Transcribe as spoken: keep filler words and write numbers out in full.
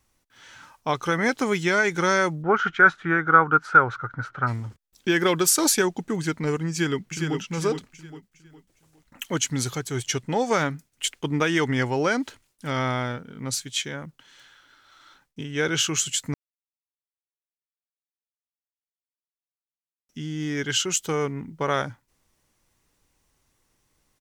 А кроме этого, я играю... Большей частью я играл в Dead Cells, как ни странно. Я играл в Dead Cells, я его купил где-то, наверное, неделю, чуть больше назад. Очень мне захотелось что-то новое. Что-то поднадоел мне Everland э, на свитче. И я решил, что что-то... И решил, что пора...